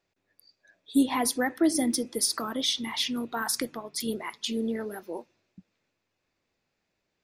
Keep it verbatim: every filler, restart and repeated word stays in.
He has represented the Scottish national basketball team at junior level.